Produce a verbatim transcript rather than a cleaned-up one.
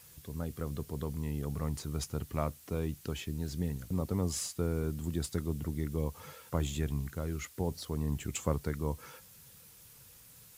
To najprawdopodobniej obrońcy Westerplatte i to się nie zmienia. Natomiast dwudziestego drugiego października, już po odsłonięciu czwartego